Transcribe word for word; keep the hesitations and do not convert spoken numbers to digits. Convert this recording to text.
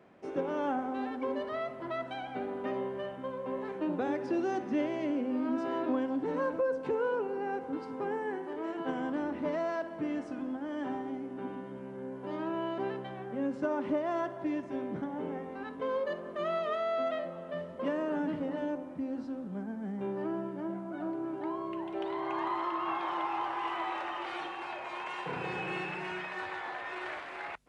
Back to the days when life was cool, life was fine, and I had peace of mind. Yes, I had peace of mind. Yeah, I had peace of mind.